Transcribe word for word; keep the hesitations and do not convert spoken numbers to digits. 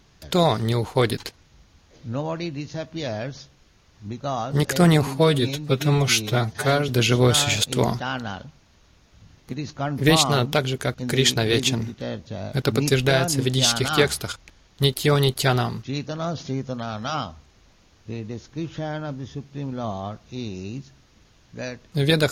Никто не уходит. Никто не уходит, потому что каждое живое существо вечно, так же, как Кришна вечен. Это подтверждается в ведических текстах. Нитьо нитьянам. В Ведах